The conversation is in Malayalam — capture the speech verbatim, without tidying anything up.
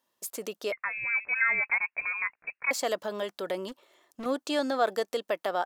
സ്ഥിതിക്ക് ശലഭങ്ങൾ തുടങ്ങി നൂറ്റിയൊന്ന് വർഗത്തിൽപ്പെട്ടവ